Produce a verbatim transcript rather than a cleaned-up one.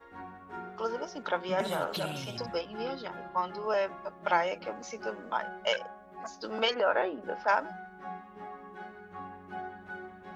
Inclusive, assim, pra viajar, eu já me sinto bem em viajar. E quando é pra praia que eu me sinto mais, é, me sinto melhor ainda, sabe?